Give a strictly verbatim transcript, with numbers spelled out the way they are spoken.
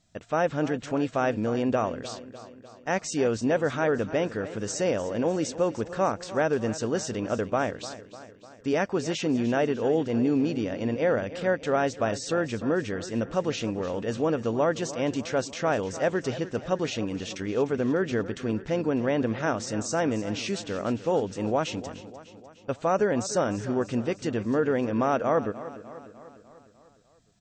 at five hundred twenty-five million dollars. Axios never hired a banker for the sale and only spoke with Cox rather than soliciting other buyers. The acquisition united old and new media in an era characterized by a surge of mergers in the publishing world as one of the largest antitrust trials ever to hit the publishing industry over the merger between Penguin Random House and Simon and Schuster unfolds in Washington. A father and son who were convicted of murdering Ahmaud Arbery